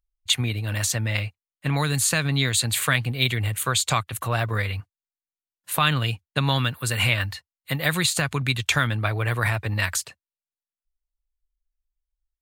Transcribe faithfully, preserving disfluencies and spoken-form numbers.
meeting on S M A, and more than seven years since Frank and Adrian had first talked of collaborating. Finally, the moment was at hand, and every step would be determined by whatever happened next.